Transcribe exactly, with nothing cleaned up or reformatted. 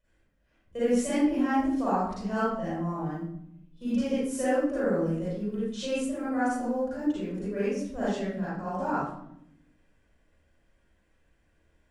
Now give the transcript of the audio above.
that if sent behind the flock to help them on, he did it so thoroughly that he would have chased them across the whole country with the greatest pleasure if not called off.